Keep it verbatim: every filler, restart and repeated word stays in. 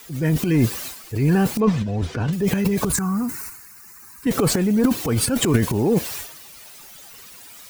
ब्याङ्कले ऋणात्मक मौद्दान देखाइरहेको छ। के कसैले मेरो पैसा चोरेको हो?